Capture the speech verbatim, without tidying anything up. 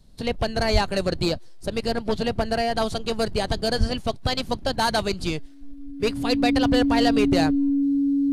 पोहोचले पंधरा या आकड्यावरती, समीकरण पोहोचले पंधरा या धावसंख्येवरती. आता गरज असेल फक्त आणि फक्त दहा धावांची. बिग फाईट बॅटल आपल्याला पाहायला मिळते.